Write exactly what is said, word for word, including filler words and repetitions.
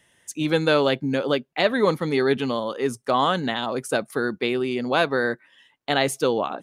even though like no like everyone from the original is gone now except for Bailey and Weber, and I still watch.